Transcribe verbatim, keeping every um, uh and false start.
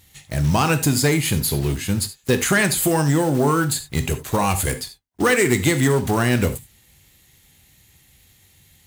and monetization solutions that transform your words into profit. Ready to give your brand a